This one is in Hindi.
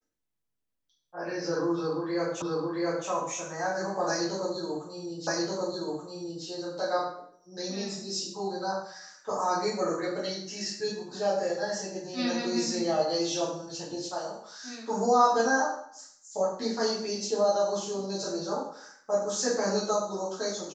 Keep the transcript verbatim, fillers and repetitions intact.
अरे जरूर जरूर, ये अच्छा जरूर ये अच्छा ऑप्शन है यार। देखो पढ़ाई तो कभी रोकनी नहीं चाहिए, तो कभी रोकनी नहीं चाहिए। जब तक आप नई नई हम्म चीजें सीखोगे ना तो आगे बढ़ोगे। अपन एक चीज पे रुक जाते हैं ना, ऐसे कि नहीं हम्म मेरे को हम्म इससे आ गया, इस जॉब में मैं सेटिस्फाई हूँ, हम्म तो वो आप है ना फोर्टी फाइव पेज के बाद आप उस जॉब में चले जाओ, पर उससे पहले तो आप ग्रोथ का ही सोचो।